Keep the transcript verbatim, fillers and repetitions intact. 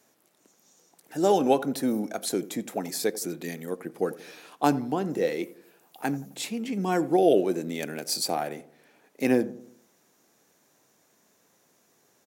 Hello and welcome to episode two twenty-six of the Dan York Report. On Monday, I'm changing my role within the Internet Society in a